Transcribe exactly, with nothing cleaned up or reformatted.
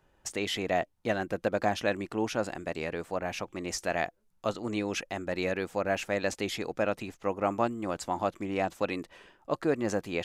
Tésére jelentette be Kásler Miklós, az emberi erőforrások minisztere. Az uniós emberi erőforrás fejlesztési operatív programban nyolcvanhat milliárd forint, a környezeti és